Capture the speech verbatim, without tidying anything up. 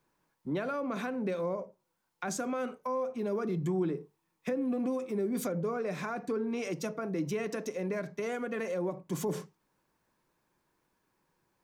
nyalawma hande o asaman o ina waɗi duule, hendu ndu ina wifa doole ha tolni e capanɗe jeetati e nder temedere e waktu fof.